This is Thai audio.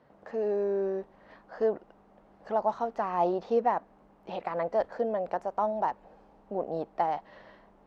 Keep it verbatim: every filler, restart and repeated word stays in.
คือคือคือเราก็เข้าใจที่แบบเหตุการณ์นั้นเกิดขึ้นมันก็จะต้องแบบหงุดหงิดแต่